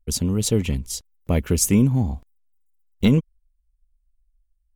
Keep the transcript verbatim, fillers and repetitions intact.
and Resurgence by Christine Hall. In